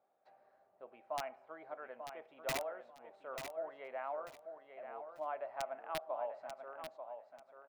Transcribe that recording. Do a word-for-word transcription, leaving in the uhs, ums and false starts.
He'll be fined three hundred fifty dollars, will serve forty-eight hours, and will apply to have an alcohol sensor